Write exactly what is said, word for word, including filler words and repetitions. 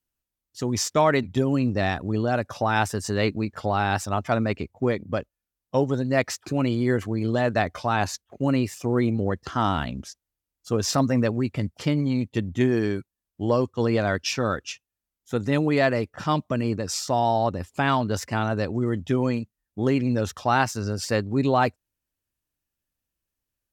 So we started doing that. We led a class. It's an eight week class, and I'll try to make it quick, but over the next twenty years, we led that class twenty-three more times. So it's something that we continue to do locally at our church. So then we had a company that saw, that found us kind of, that we were doing, leading those classes, and said, we'd like